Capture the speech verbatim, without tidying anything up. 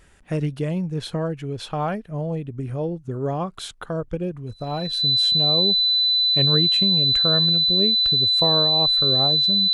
Had he gained this arduous height only to behold the rocks carpeted with ice and snow, and reaching interminably to the far-off horizon?